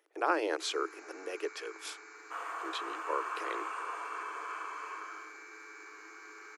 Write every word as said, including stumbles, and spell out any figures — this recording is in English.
And I answer in the negative, continued Barbicane.